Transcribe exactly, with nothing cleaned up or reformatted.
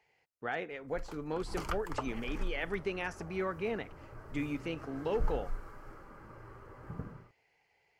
right? What's the most important to you? Maybe everything has to be organic. Do you think local